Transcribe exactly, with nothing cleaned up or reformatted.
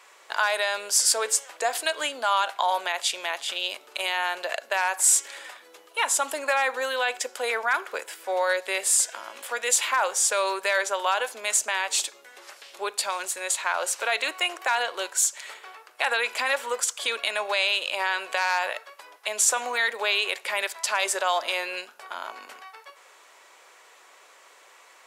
items, so it's definitely not all matchy-matchy, and that's yeah something that I really like to play around with for this um, for this house. So there's a lot of mismatched wood tones in this house, but I do think that it looks yeah that it kind of looks cute in a way, and that in some weird way it kind of ties it all in. um,